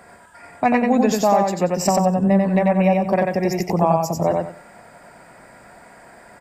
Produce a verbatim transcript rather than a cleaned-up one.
Pa nek budeš šta će, brate, samo da nema nijednu karakteristiku novca, brate.